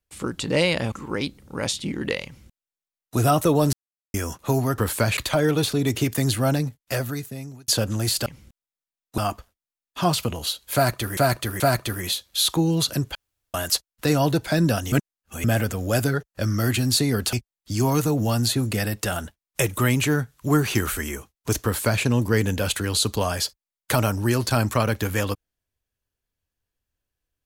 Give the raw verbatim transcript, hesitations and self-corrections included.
For today, a great rest of your day. Without the ones like you who work professionally tirelessly to keep things running, everything would suddenly stop. Up. Hospitals, factory, factory, factories, schools, and power plants, they all depend on you. No matter the weather, emergency, or t- you're the ones who get it done. At Grainger, we're here for you with professional-grade industrial supplies. Count on real-time product availability.